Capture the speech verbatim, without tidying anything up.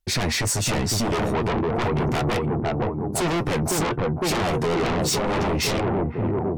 善诗词选系列活动报名单位，作为本次挚爱德阳相关人士。